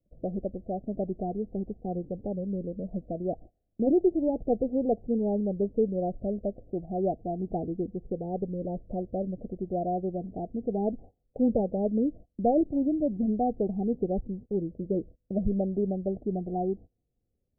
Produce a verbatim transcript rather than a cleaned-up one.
सहित प्रशासनिक अधिकारियों सहित सारी जनता ने मेले में हिस्सा लिया। मेले की शुरुआत करते हुए लक्ष्मी नारायण मंदिर से मेला स्थल तक शोभा यात्रा निकाली गई, जिसके बाद मेला स्थल पर मुख्य अतिथि द्वारा रिबन काटने के बाद खूंटा गार्ड में बैल पूजन व झंडा चढ़ाने की रस्म पूरी की गई। वहीं मंडी मंडल की मंडलायुक्त